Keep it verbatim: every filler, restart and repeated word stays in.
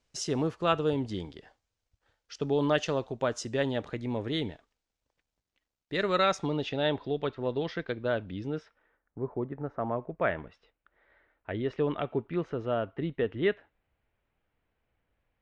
Все мы вкладываем деньги. Чтобы он начал окупать себя, необходимо время. Первый раз мы начинаем хлопать в ладоши, когда бизнес выходит на самоокупаемость. А если он окупился за три-пять лет,